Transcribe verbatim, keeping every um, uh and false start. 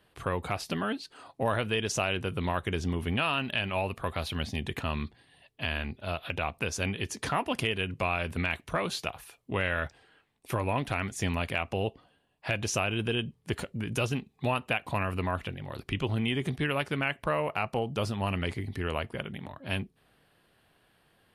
Pro customers, or have they decided that the market is moving on and all the Pro customers need to come and uh, adopt this? And it's complicated by the Mac Pro stuff, where for a long time it seemed like Apple had decided that it, the, it doesn't want that corner of the market anymore. The people who need a computer like the Mac Pro, Apple doesn't want to make a computer like that anymore. And